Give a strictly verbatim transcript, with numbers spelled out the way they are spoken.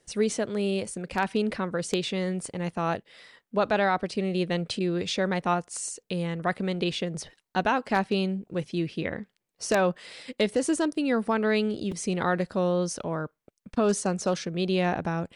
recently, some caffeine conversations, and I thought, what better opportunity than to share my thoughts and recommendations about caffeine with you here. So if this is something you're wondering, you've seen articles or posts on social media about